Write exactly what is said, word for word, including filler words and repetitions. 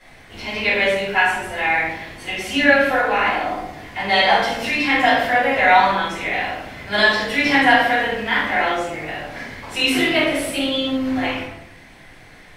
You tend to get residue classes that are sort of zero for a while, and then up to three times out further, they're all non-zero. And then up to three times out further than that, they're all zero. So you sort of get the same, like,